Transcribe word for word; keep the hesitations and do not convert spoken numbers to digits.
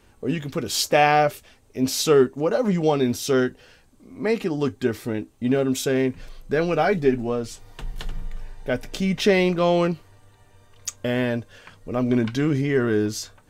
or you can put a staff, insert whatever you want to insert, make it look different. You know what I'm saying? Then what I did was got the keychain going, and what I'm gonna do here is